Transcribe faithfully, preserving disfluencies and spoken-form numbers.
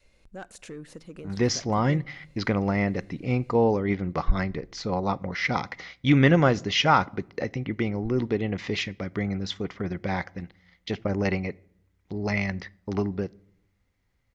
That's true, said Higgins. This line is going to land at the ankle or even behind it, so a lot more shock. You minimize the shock, but I think you're being a little bit inefficient by bringing this foot further back than just by letting it land a little bit